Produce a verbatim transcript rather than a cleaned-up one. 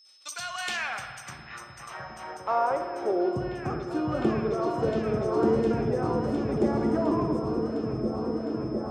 I hold up to a